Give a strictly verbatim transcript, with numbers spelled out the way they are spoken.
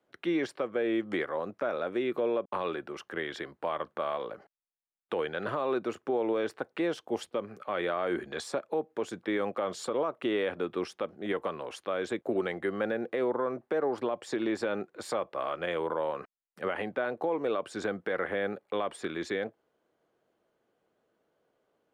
Kiista vei Viron tällä viikolla hallituskriisin partaalle. Toinen hallituspuolueista Keskusta ajaa yhdessä opposition kanssa lakiehdotusta, joka nostaisi kuudenkymmenen euron peruslapsilisän sataan euroon. Vähintään kolmilapsisen perheen lapsilisien